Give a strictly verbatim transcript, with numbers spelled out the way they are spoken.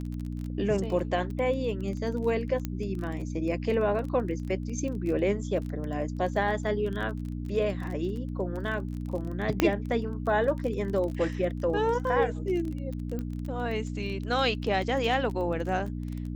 Lo Sí. importante ahí en esas huelgas, di, mae, sería que lo hagan con respeto y sin violencia, pero la vez pasada salió una vieja ahí con una con una llanta y un palo queriendo golpear todos los Ay, carros. sí, es cierto. Ay, sí. No, y que haya diálogo, ¿verdad?